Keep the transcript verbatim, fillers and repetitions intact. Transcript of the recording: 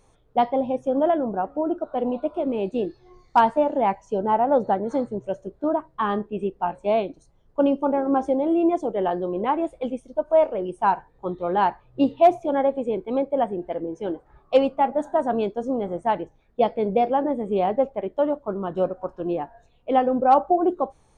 La telegestión del alumbrado público permite que Medellín pase de reaccionar a los daños en su infraestructura a anticiparse a ellos. Con información en línea sobre las luminarias, el distrito puede revisar, controlar y gestionar eficientemente las intervenciones, evitar desplazamientos innecesarios y atender las necesidades del territorio con mayor oportunidad. El alumbrado público